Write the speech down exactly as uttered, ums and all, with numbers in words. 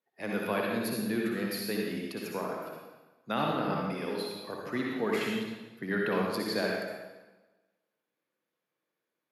and the vitamins and nutrients they need to thrive. Nom Nom meals are pre-portioned for your dog's exact